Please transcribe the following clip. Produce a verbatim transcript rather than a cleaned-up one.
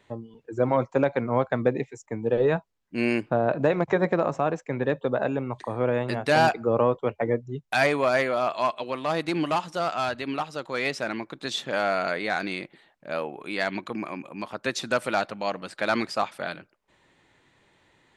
يعني زي ما قلت لك ان هو كان بادئ في اسكندريه، امم فدايما كده كده اسعار اسكندريه بتبقى اقل من القاهره، يعني عشان ده الايجارات والحاجات دي. ايوه ايوه آه آه، والله دي ملاحظه آه دي ملاحظه كويسه. انا ما كنتش آه يعني آه يعني ما كن- ما خدتش ده في الاعتبار، بس كلامك صح فعلا.